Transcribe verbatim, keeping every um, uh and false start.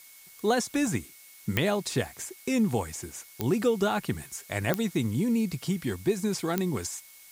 less busy. Mail checks, invoices, legal documents, and everything you need to keep your business running with